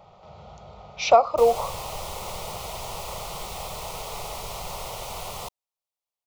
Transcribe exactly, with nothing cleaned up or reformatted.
шахрух